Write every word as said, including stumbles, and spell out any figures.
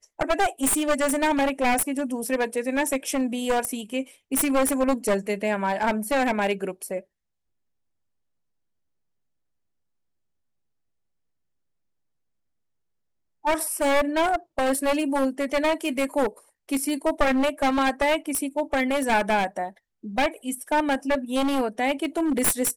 और पता है इसी वजह से ना हमारे क्लास के जो दूसरे बच्चे थे ना सेक्शन बी और सी के, इसी वजह से वो लोग जलते थे हमारे हमसे और हमारे ग्रुप से। और सर ना पर्सनली बोलते थे ना कि देखो किसी को पढ़ने कम आता है, किसी को पढ़ने ज्यादा आता है, बट इसका मतलब ये नहीं होता है कि तुम डिसरिस्पेक्ट